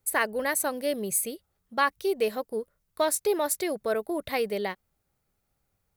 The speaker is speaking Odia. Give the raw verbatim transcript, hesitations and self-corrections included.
ଶାଗୁଣା ସଙ୍ଗେ ମିଶି ବାକୀ ଦେହକୁ କଷ୍ଟେମଷ୍ଟେ ଉପରକୁ ଉଠାଇଦେଲା ।